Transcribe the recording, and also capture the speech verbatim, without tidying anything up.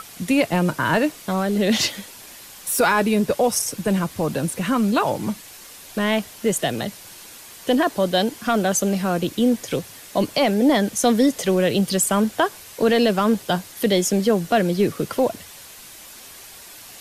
det än är, ja, eller hur? Så är det ju inte oss den här podden ska handla om. Nej, det stämmer. Den här podden handlar, som ni hörde i intro, om ämnen som vi tror är intressanta och relevanta för dig som jobbar med djursjukvård.